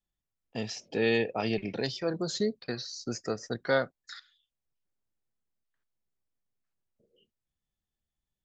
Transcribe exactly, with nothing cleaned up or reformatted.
Este, hay el Regio, algo así, que es, está cerca.